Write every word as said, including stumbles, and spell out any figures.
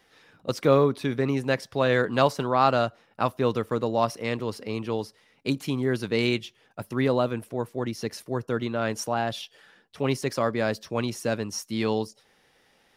Let's go to Vinny's next player, Nelson Rada, outfielder for the Los Angeles Angels, eighteen years of age, a three eleven, four forty-six, four thirty-nine slash, twenty-six R B Is, twenty-seven steals.